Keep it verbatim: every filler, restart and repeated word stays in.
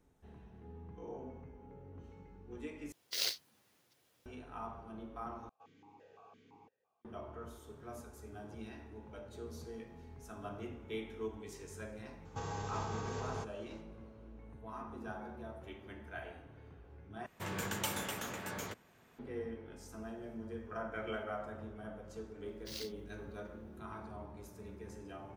तो मुझे किसी आप मणिपाल डॉक्टर शुक्ला सक्सेना जी हैं, वो बच्चों से संबंधित पेट रोग विशेषज्ञ हैं। आप उनके पास जाइए, वहाँ पे जाकर के आप ट्रीटमेंट कराइए। मैं के समय में मुझे बड़ा डर लग रहा था कि मैं बच्चे को लेकर के इधर उधर कहाँ जाऊँ, किस तरीके से जाऊँ।